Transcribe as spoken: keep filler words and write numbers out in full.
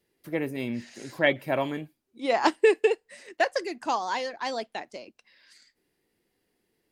forget his name, Craig Kettleman. Yeah, that's a good call. I I like that take.